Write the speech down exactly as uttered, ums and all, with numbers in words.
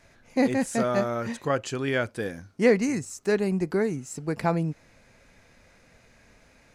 It's uh, it's quite chilly out there. Yeah, it is. thirteen degrees. We're coming